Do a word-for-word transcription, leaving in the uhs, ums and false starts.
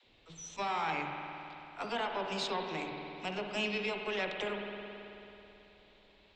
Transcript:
Five. अगर आप अपनी शॉप में मतलब कहीं भी भी आपको लैपटॉप